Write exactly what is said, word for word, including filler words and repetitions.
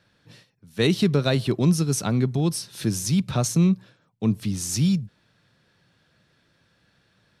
welche Bereiche unseres Angebots für Sie passen und wie Sie